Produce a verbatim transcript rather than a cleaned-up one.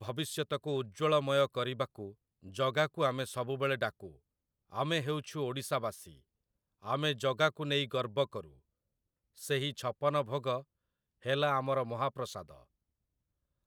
ଭବିଷ୍ୟତକୁ ଉଜ୍ଜ୍ୱଳମୟ କରିବାକୁ ଜଗାକୁ ଆମେ ସବୁବେଳେ ଡାକୁ । ଆମେ ହେଉଛୁ ଓଡ଼ିଶାବାସୀ, ଆମେ ଜଗାକୁ ନେଇ ଗର୍ବ କରୁ । ସେହି ଛପନ ଭୋଗ ହେଲା ଆମର ମହାପ୍ରସାଦ ।